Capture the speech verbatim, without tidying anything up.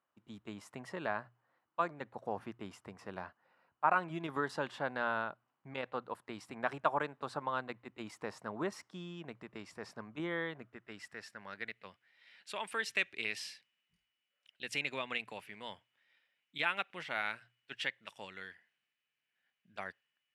tea tasting sila, pag nagko-coffee tasting sila. Parang universal siya na method of tasting. Nakita ko rin to sa mga nagtitaste test ng whiskey, nagtitaste test ng beer, nagtitaste test ng mga ganito. So, ang first step is, let's say nagawa mo na yung coffee mo. Iangat mo siya to check the color. Dark.